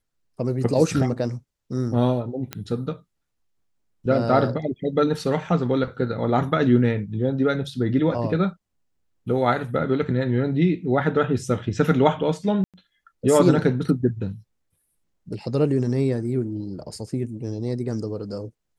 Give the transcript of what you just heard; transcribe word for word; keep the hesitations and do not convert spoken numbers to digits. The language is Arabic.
فما بيطلعوش من فبتستخبى. مكانهم. امم. اه ممكن تصدق. لا انت عارف اه. بقى الحاجات بقى اللي نفسي اروحها زي ما بقول لك كده، ولا عارف بقى اليونان. اليونان دي بقى نفسي بيجي لي وقت آه. كده، اللي هو عارف بقى بيقول لك ان هي اليونان دي واحد رايح يسترخي يسافر لوحده اصلا، يقعد هناك سينا. يتبسط جدا. الحضاره اليونانيه دي والاساطير اليونانيه دي جامده برضه قوي.